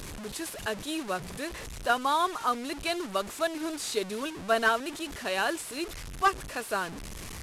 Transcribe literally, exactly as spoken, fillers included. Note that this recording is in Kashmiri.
بہٕ چھس اکی وقتہٕ تمام عملہ کٮ۪ن وقفن ہنٛد شیڈول بناونہٕ کہ خیال سۭتۍ پتھ كھسان۔